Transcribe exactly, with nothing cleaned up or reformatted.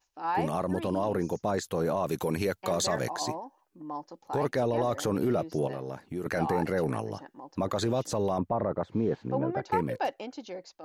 Kun armoton aurinko paistoi aavikon hiekkaa saveksi. Korkealla laakson yläpuolella, jyrkänteen reunalla, makasi vatsallaan parrakas mies nimeltä Kemet.